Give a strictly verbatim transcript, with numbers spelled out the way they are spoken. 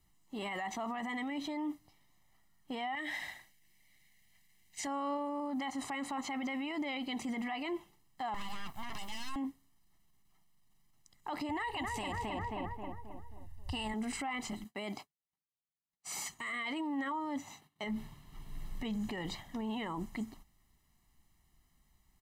Yeah, that's all for the animation. Yeah. So that's a Final Fantasy Happy Debut. There you can see the dragon. Oh. Okay, now I can say it, say it, say it, say it. Okay, now the transit bit. I think now it's a bit good. I mean, you know, good.